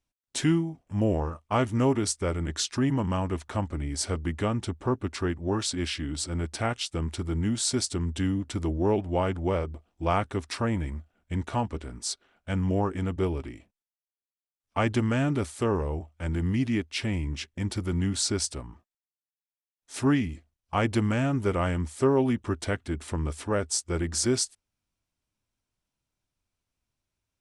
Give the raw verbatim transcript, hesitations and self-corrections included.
Two, more, I've noticed that an extreme amount of companies have begun to perpetrate worse issues and attach them to the new system due to the World Wide Web, lack of training, incompetence, and more inability. I demand a thorough and immediate change into the new system. Three, I demand that I am thoroughly protected from the threats that exist